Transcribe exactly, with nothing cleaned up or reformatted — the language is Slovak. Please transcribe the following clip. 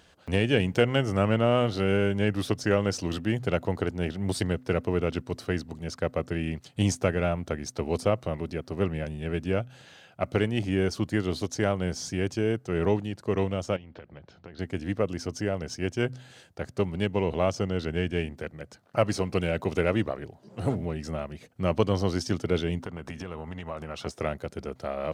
Nejde internet znamená, že nejdú sociálne služby, teda konkrétne musíme teda povedať, že pod Facebook dneska patrí Instagram, takisto WhatsApp a ľudia to veľmi ani nevedia. A pre nich je, sú tieto sociálne siete, to je rovnítko, rovná sa internet. Takže keď vypadli sociálne siete, tak to mne bolo hlásené, že nejde internet. Aby som to nejako teda vybavil u mojich známych. No a potom som zistil teda, že internet ide, lebo minimálne naša stránka, teda tá